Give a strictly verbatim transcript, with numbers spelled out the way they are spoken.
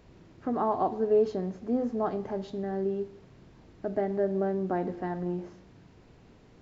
from our observations this is not intentionally abandonment by the families